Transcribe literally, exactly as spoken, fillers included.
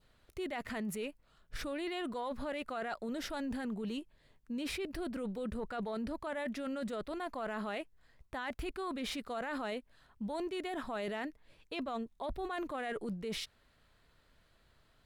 যুক্তি দেখান যে শরীরের গহ্বরে করা অনুসন্ধানগুলি নিষিদ্ধ দ্রব্য ঢোকা বন্ধ করার জন্য যত না করা হয় তার থেকেও বেশি করা হয় বন্দীদের হয়রান এবং অপমান করার উদ্দেশ্যে।